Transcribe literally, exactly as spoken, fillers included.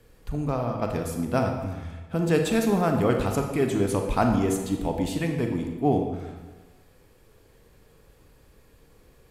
통과가 되었습니다. 음. 현재 최소한 열다섯 개 주에서 반 이에스지 법이 실행되고 있고